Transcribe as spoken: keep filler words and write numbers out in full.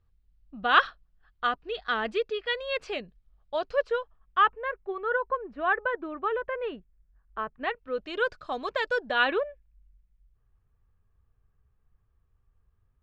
বাহ! আপনি আজই টিকা নিয়েছেন অথচ আপনার কোনওরকম জ্বর বা দুর্বলতা নেই। আপনার প্রতিরোধ ক্ষমতা তো দারুণ!